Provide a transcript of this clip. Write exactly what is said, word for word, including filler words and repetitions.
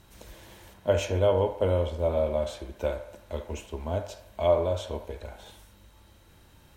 Això era bo per als de la ciutat, acostumats a les òperes.